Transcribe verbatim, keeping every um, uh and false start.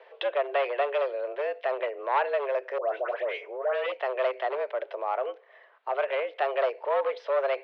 தொற்று கண்ட இடங்களிலிருந்து தங்கள் மாநிலங்களுக்கு வந்தவர்கள் உடனடி தங்களை தனிமைப்படுத்துமாறும் அவர்கள் தங்களை கோவிட் சோதனை